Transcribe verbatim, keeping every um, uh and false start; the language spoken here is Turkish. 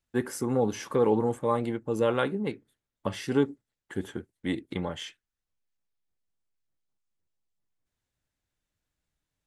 ve kısılma oldu. Şu kadar olur mu falan gibi pazarlığa girmek aşırı kötü bir imaj.